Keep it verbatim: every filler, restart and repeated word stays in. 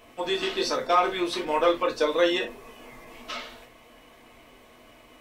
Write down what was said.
मोदी जी की सरकार भी उसी मॉडल पर चल रही है।